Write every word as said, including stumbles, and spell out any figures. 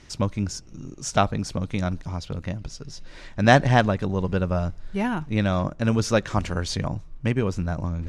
smoking, stopping smoking on hospital campuses. And that had like a little bit of a, yeah, you know, and it was like controversial. Maybe it wasn't that long ago.